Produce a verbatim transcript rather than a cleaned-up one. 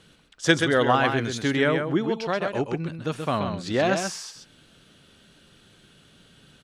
Since, Since we are live, live in the studio, studio we will try to open the phones. Yes?